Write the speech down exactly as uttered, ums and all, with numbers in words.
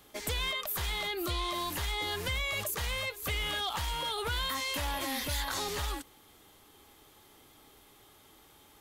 Dancing, moving makes me feel alright. I gotta, I'm